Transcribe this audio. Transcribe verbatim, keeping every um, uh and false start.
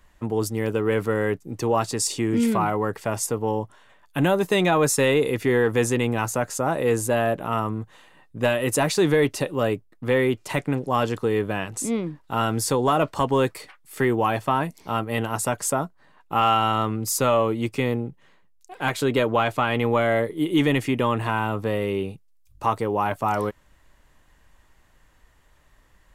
near the river to watch this huge mm. firework festival. Another thing I would say if you're visiting Asakusa is that um, that it's actually very te- like very technologically advanced. Mm. Um, so a lot of public free Wi-Fi um, in Asakusa. Um, so you can actually get Wi-Fi anywhere, e- even if you don't have a pocket Wi-Fi.